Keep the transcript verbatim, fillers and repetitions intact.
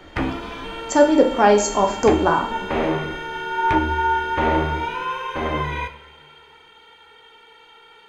Tell me the price of dhokla.